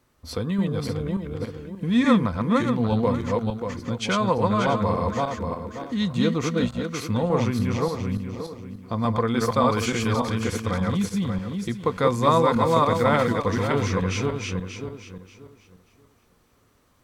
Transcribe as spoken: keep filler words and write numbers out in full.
Саню меня, Саню. Верно, она вернула бабу. Сначала баба, баба. И дедушка, и дедушка снова женился. Она пролистала еще несколько страниц и показала на фотографию пожилой женщины.